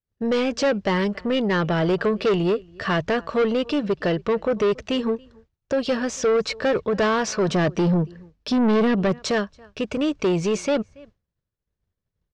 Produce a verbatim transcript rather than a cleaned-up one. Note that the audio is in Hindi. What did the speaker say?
मैं जब बैंक में नाबालिगों के लिए खाता खोलने के विकल्पों को देखती हूँ तो यह सोचकर उदास हो जाती हूँ कि मेरा बच्चा कितनी तेजी से